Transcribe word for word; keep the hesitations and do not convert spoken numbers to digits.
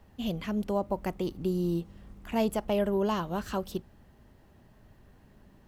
เห็นทำตัวปกติดีใครจะไปรู้ล่ะว่าเขาคิด